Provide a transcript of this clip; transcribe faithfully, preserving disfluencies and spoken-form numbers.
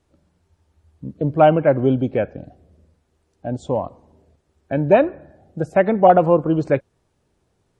employment at will भी कहते हैं, and so on. And then the second part of our previous lecture